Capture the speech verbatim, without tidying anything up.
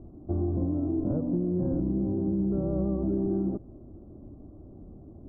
At the end of